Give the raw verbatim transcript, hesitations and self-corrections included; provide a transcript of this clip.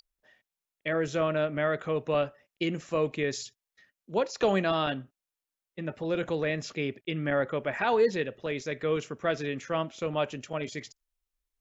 Arizona, Maricopa in focus. What's going on in the political landscape in Maricopa? How is it a place that goes for President Trump so much in twenty sixteen?